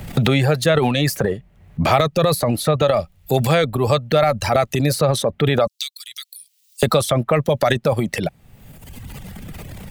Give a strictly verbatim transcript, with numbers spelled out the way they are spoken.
ଦୁଇ ହଜାର ଉଣେଇଶରେ ଭାରତର ସଂସଦର ଉଭୟ ଗୃହ ଦ୍ୱାରା ଧାରା ତିନିଶହ ସତୁରି ରଦ୍ଦ କରିବାକୁ ଏକ ସଂକଳ୍ପ ପାରିତ ହୋଇଥିଲା।